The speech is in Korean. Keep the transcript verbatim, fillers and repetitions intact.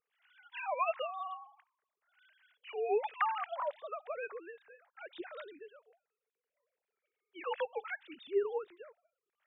이러고 같이 지루어지자고.